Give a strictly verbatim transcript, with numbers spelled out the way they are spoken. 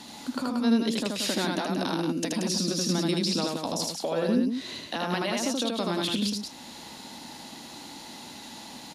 gekommen bin. Ich glaube, ich fange dann an, da kann ich so ein bisschen meinen Lebenslauf ausrollen. Äh, mein erster Job war mein Studium.